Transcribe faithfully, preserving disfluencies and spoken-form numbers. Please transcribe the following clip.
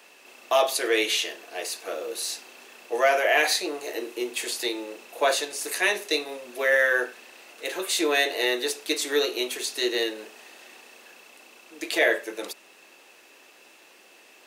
observation, I suppose. Or rather, asking an interesting question. It's the kind of thing where it hooks you in and just gets you really interested in the character themselves.